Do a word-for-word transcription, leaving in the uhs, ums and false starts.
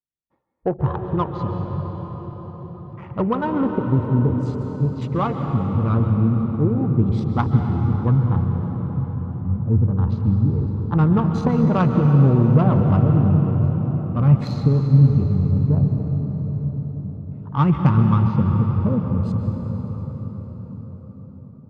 Or perhaps not so. And when I look at this list, it strikes me that I've used all these strategies at one time over the last few years. And I'm not saying that I've done them all well by any means, but I've certainly given them a go. I found my sense of purpose